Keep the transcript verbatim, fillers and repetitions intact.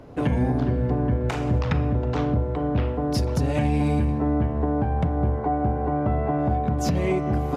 today and take